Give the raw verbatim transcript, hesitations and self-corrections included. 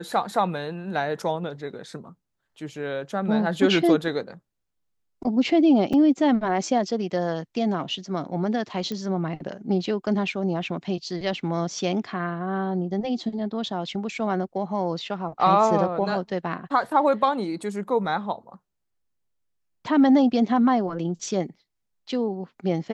上上门来装的这个是吗？就是专门他就是我不确做这个的。我不确定诶，因为在马来西亚这里的电脑是这么，我们的台式是这么买的，你就跟他说你要什么配置，要什么显卡啊，你的内存要多少，全部说完了过后，说好牌子了哦，过后，那对吧？他他会帮你就是购买好吗？他们那边他卖我零件，就免费